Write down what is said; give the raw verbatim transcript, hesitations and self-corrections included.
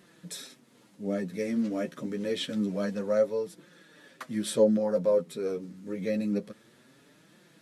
wide game, wide combinations, wide arrivals. You saw more about uh, regaining the